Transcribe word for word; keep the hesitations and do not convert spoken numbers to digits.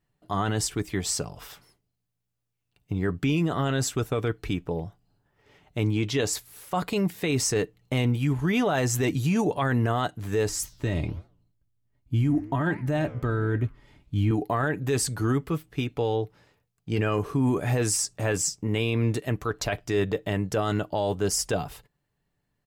honest with yourself, and you're being honest with other people, and you just fucking face it, and you realize that you are not this thing. You aren't that bird. You aren't this group of people, you know, who has has named and protected and done all this stuff.